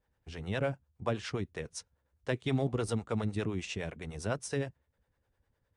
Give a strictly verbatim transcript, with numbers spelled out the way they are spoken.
Женера, Большой ТЭЦ. Таким образом, командирующая организация